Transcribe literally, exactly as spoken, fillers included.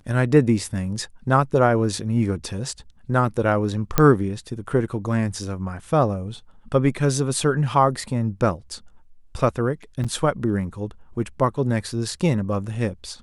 And I did these things, not that I was an egotist, not that I was impervious to the critical glances of my fellows, but because of a certain hog-skinned belt, plethoric and sweat-bewrinkled, which buckled next to the skin above the hips.